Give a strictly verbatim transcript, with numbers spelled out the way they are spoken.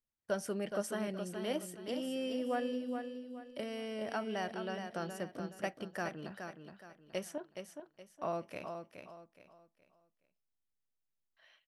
consumir cosas en inglés y igual, igual eh, hablarla, entonces pues, practicarla. ¿Eso? ¿Eso? Ok. Ok.